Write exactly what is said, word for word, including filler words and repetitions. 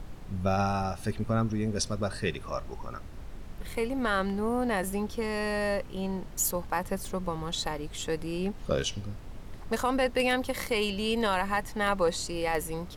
و فکر میکنم روی این قسمت باید خیلی کار بکنم. خیلی ممنون از اینکه این صحبتت رو با ما شریک شدی. خواهش میکنم. میخوام بهت بگم که خیلی ناراحت نباشی از این